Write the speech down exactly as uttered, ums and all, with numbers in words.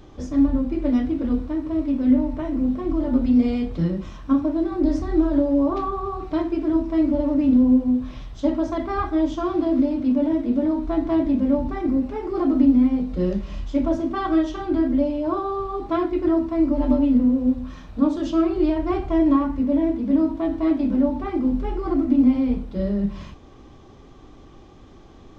Saint-Malo, pipelin, pipelot, pimpin, pipelot, pingo, pingo la bobinette. En revenant de Saint-Malo, oh, pin, pipelot, pingo la bobino. Je passais par un champ de blé, pipelin, pipelot, pimpin, pipelot, pingo, pingo la bobinette. J'ai passé par un champ de blé, oh, pin, pipelot, pingo la bobino. Dans ce champ il y avait un arbre, pipelin, pipelot, pimpin, pipelot, pingo, pingo la bobinette.